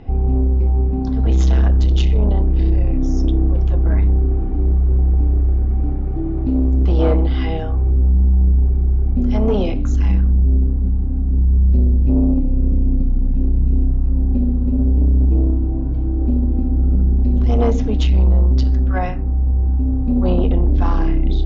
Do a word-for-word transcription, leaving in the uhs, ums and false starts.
And we start to tune in first with the breath. The inhale and the exhale. And as we tune into the breath, we invite